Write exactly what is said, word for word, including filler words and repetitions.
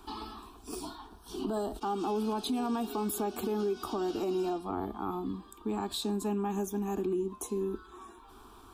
But um, I was watching it on my phone, so I couldn't record any of our um, reactions, and my husband had to leave to